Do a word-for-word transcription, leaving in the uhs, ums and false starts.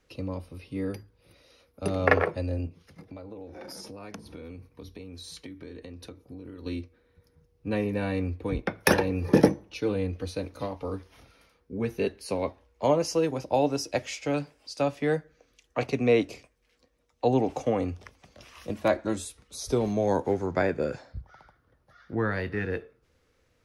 came off of here. Um, and then my little slag spoon was being stupid and took literally ninety-nine point nine trillion percent copper with it. So honestly, with all this extra stuff here, I could make a little coin. In fact, there's still more over by the where I did it.